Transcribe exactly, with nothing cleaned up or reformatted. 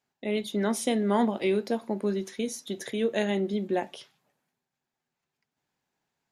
Elle est une ancienne membre et auteure-compositrice du trio R and B Blaque.